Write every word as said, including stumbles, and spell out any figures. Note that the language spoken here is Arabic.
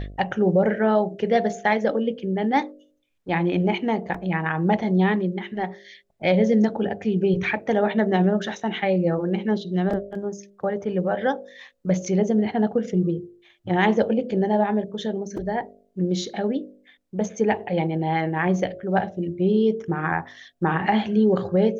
اكله بره وكده. بس عايزه اقول لك ان انا يعني ان احنا ك... يعني عامه يعني ان احنا آه، لازم ناكل اكل البيت حتى لو احنا بنعمله مش احسن حاجه، وان احنا مش بنعمله نفس الكواليتي اللي بره، بس لازم ان احنا ناكل في البيت. يعني عايزه اقول لك ان انا بعمل كشري مصر ده مش قوي، بس لا يعني انا انا عايزه اكله بقى في البيت مع مع اهلي واخواتي.